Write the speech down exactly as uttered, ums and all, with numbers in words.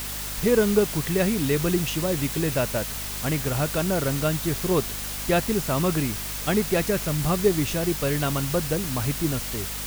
हे रंग कुठल्याही लेबलिंगशिवाय विकले जातात आणि ग्राहकांना रंगांचे स्रोत, त्यातील सामग्री आणि त्याच्या संभाव्य विषारी परिणामांबद्दल माहिती नसते.